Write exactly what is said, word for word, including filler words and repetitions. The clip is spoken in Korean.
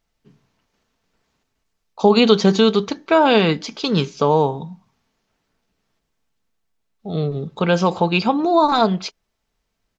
거기도 제주도 특별 치킨이 있어. 어, 그래서 거기 현무암